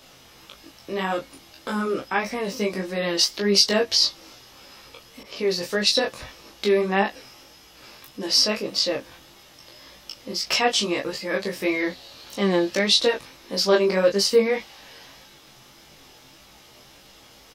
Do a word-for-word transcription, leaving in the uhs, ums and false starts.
Now, um, I kind of think of it as three steps. Here's the first step, doing that. And the second step is catching it with your other finger. And then the third step is letting go with this finger.